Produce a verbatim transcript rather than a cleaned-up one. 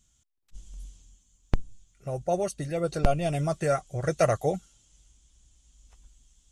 Lauzpabost hilabete lanean ematea horretarako?